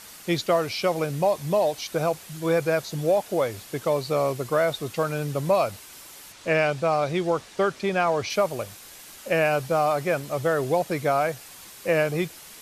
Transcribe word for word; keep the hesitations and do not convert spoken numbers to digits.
he started shoveling mulch to help. We had to have some walkways because uh, the grass was turning into mud. And uh, he worked thirteen hours shoveling. And uh, again, a very wealthy guy. And he